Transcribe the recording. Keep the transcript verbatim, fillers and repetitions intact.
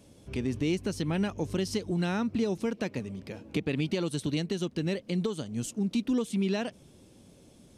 que desde esta semana ofrece una amplia oferta académica que permite a los estudiantes obtener en dos años un título similar